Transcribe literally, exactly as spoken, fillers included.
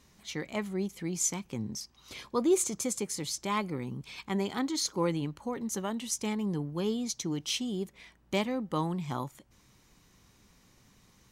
every three seconds. Well, these statistics are staggering, and they underscore the importance of understanding the ways to achieve better bone health